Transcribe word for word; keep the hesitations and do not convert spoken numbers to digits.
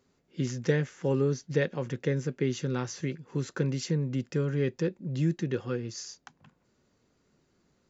his death follows that of the cancer patient last week whose condition deteriorated due to the haze